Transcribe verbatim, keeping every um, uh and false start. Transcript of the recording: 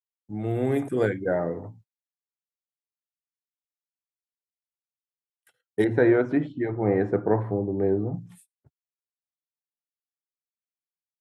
Muito legal. Esse aí eu assisti, eu conheço, é profundo mesmo.